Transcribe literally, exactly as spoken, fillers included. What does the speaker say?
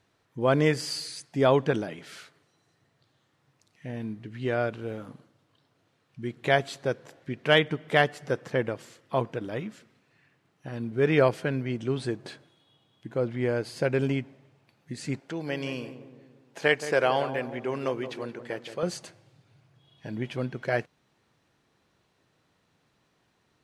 One is the outer life. And we are, uh, we catch that, we try to catch the thread of outer life. And very often we lose it because we are suddenly, we see too many threads around and we don't know which one to catch first and which one to catch